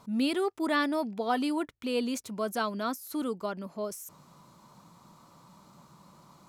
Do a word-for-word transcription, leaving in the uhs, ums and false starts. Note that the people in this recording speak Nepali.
मेरो पुरानो बलिउड प्लेलिस्ट बजाउन सुरु गर्नुहोस्